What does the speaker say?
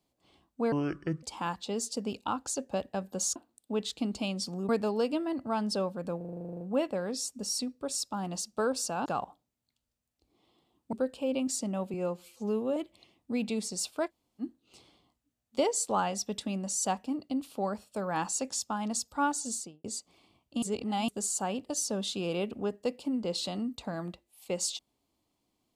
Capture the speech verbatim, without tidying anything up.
where it attaches to the occiput of the skull, which contains lubricant. Where the ligament runs over the withers, the supraspinous bursa skull. Lubricating synovial fluid reduces friction. This lies between the second and fourth thoracic spinous processes and ignites the site associated with the condition termed fistula.